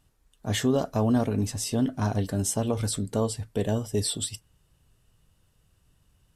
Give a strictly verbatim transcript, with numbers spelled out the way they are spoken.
Ayuda a una organización a alcanzar los resultados esperados de su sistema.